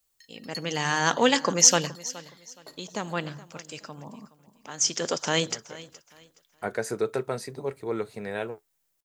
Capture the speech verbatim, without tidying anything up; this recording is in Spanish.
eh, mermelada o las come sola. Y están buenas porque es como pancito tostadito. Acá se tosta el pancito porque por lo general